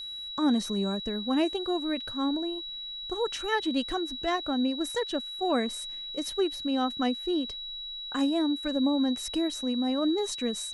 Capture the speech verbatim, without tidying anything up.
Honestly, Arthur, when I think over it calmly, the whole tragedy comes back on me with such a force, it sweeps me off my feet. I am, for the moment, scarcely my own mistress.